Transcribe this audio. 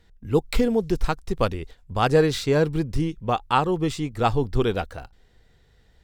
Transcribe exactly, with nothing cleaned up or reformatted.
লক্ষ্যের মধ্যে থাকতে পারে বাজারে শেয়ার বৃদ্ধি বা আরও বেশি গ্রাহক ধরে রাখা।